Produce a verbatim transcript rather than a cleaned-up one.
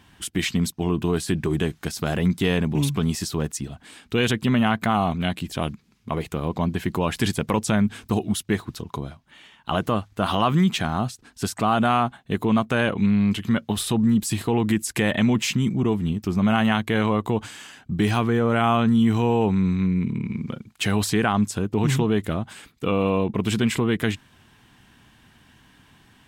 úspěšným z pohledu toho, jestli dojde ke své rentě nebo hmm. splní si své cíle. To je, řekněme, nějaká, nějaký třeba, abych to jo, kvantifikoval, čtyřicet procent toho úspěchu celkového. Ale ta, ta hlavní část se skládá jako na té, řekněme, osobní, psychologické, emoční úrovni, to znamená nějakého jako behaviorálního čehosi rámce toho člověka, to, protože ten člověk každý